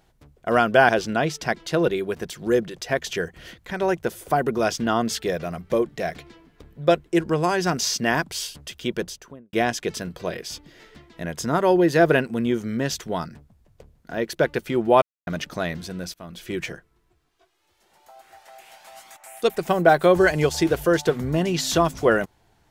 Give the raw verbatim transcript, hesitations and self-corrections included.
Around back has nice tactility with its ribbed texture, kinda like the fiberglass non-skid on a boat deck. But it relies on snaps to keep its twin gaskets in place, and it's not always evident when you've missed one. I expect a few water damage claims in this phone's future. Flip the phone back over and you'll see the first of many software